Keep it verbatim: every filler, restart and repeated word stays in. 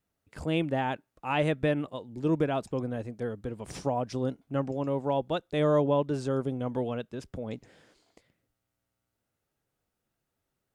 claim that. I have been a little bit outspoken that I think they're a bit of a fraudulent number one overall, but they are a well-deserving number one at this point.